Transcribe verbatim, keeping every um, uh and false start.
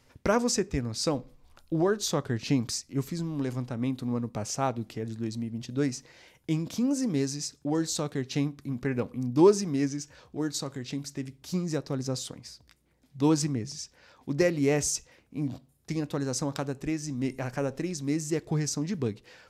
Para você ter noção, o World Soccer Champs, eu fiz um levantamento no ano passado, que é de dois mil e vinte e dois, em quinze meses, o World Soccer Champs, em, perdão, em doze meses, o World Soccer Champs teve quinze atualizações. doze meses. O D L S em, tem atualização a cada, treze me- a cada três meses e é correção de bug.